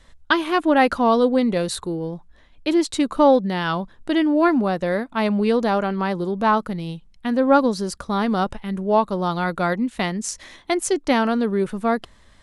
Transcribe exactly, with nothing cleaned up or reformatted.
I have what I call a window school. It is too cold now, but in warm weather I am wheeled out on my little balcony, and the Ruggleses climb up and walk along our garden fence and sit down on the roof of our